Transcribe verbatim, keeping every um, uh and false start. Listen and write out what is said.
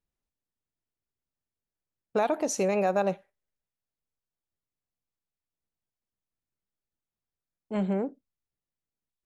Claro que sí, venga, dale. Ujú.